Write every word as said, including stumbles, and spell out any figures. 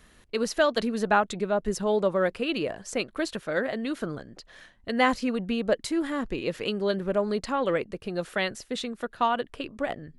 It was felt that he was about to give up his hold over Acadia, Saint Christopher, and Newfoundland, and that he would be but too happy if England would only tolerate the King of France fishing for cod at Cape Breton.